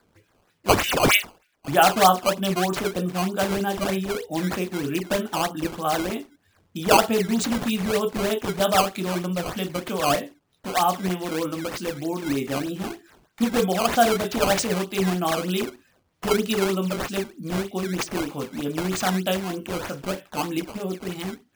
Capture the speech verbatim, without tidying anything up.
या तो आपको अपने बोर्ड से कंफर्म कर लेना चाहिए, उन पे कोई रिटर्न आप लिखवा लें, या फिर दूसरी चीज ये होती है कि जब आपकी रोल नंबर स्लिप बच्चों आए तो आपने वो रोल नंबर स्लिप बोर्ड ले जानी है, क्योंकि बहुत सारे बच्चे ऐसे होते हैं नॉर्मली उनकी रोल नंबर स्लिप में कोई मिस्टेक होती है, मीन समटाइम उनके सब्जेक्ट कम लिखे होते हैं